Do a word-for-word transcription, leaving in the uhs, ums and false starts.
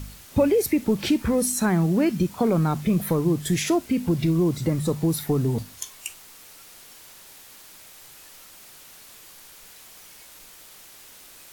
Police people keep road sign wey the color na pink for road to show people the road them suppose follow.